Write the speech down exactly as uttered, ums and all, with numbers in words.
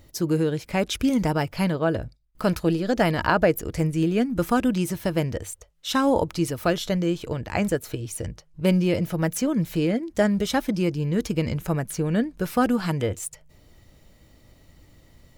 Zugehörigkeit spielen dabei keine Rolle. Kontrolliere deine Arbeitsutensilien, bevor du diese verwendest. Schau, ob diese vollständig und einsatzfähig sind. Wenn dir Informationen fehlen, dann beschaffe dir die nötigen Informationen, bevor du handelst.